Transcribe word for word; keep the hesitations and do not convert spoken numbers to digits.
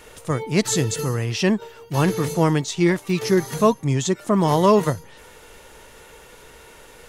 For its inspiration, one performance here featured folk music from all over.